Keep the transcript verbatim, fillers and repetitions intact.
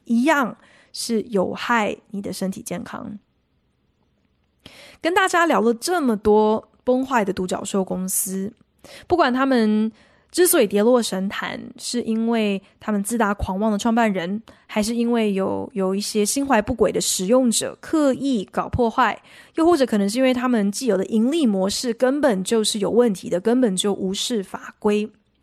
一样是有害你的身体健康。跟大家聊了这么多崩坏的独角兽公司，不管他们之所以跌落神坛，是因为他们自大狂妄的创办人，还是因为有有一些心怀不轨的使用者刻意搞破坏，又或者可能是因为他们既有的盈利模式根本就是有问题的，根本就无视法规。